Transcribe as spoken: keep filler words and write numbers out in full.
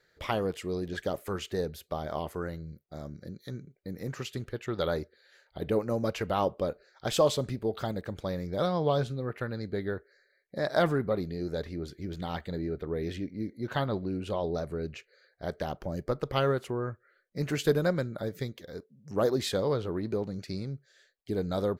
Pirates really just got first dibs by offering um, an, an an interesting pitcher that I, I don't know much about, but I saw some people kind of complaining that, oh, why isn't the return any bigger? Everybody knew that he was he was not going to be with the Rays. You you, you kind of lose all leverage at that point, but the Pirates were interested in him, and I think rightly so as a rebuilding team. Get another